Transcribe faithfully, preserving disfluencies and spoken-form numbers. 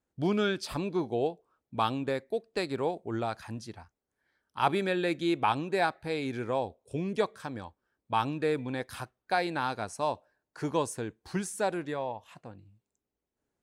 문을 잠그고 망대 꼭대기로 올라간지라. 아비멜렉이 망대 앞에 이르러 공격하며 망대의 문에 가까이 나아가서 그것을 불사르려 하더니.